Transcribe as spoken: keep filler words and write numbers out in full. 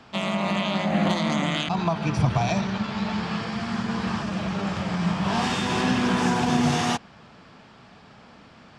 Mamma geht vorbei.